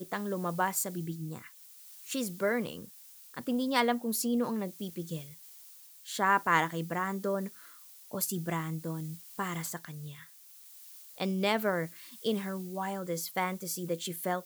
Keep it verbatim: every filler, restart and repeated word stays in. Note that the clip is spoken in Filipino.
Itang lumabas sa bibig niya. She's burning at hindi niya alam kung sino ang nagpipigil. Siya para kay Brandon o si Brandon para sa kanya. And never in her wildest fantasy that she felt